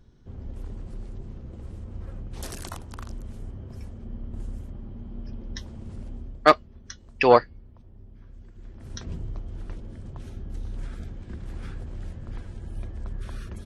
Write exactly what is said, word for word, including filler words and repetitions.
Oh, door.